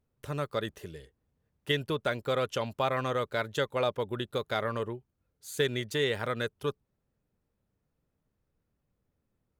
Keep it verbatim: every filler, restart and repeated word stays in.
ଥନ କରିଥିଲେ, କିନ୍ତୁ ତାଙ୍କର ଚମ୍ପାରଣର କାର୍ଯ୍ୟକଳାପଗୁଡ଼ିକ କାରଣରୁ ସେ ନିଜେ ଏହାର ନେତୃ ।